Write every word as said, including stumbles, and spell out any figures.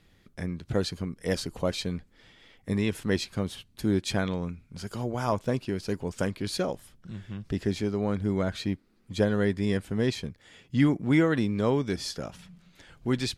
and the person come ask a question, and the information comes through the channel, and it's like, oh, wow, thank you. It's like, well, thank yourself, mm-hmm. because you're the one who actually generated the information. You, we already know this stuff. We're just